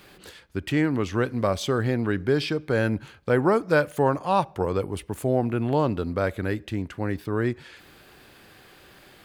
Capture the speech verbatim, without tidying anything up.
The tune was written by Sir Henry Bishop, and they wrote that for an opera that was performed in London back in eighteen twenty-three.